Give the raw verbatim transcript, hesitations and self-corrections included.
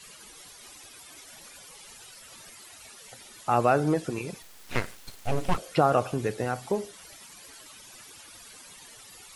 आवाज में सुनिए, चार ऑप्शन देते हैं आपको।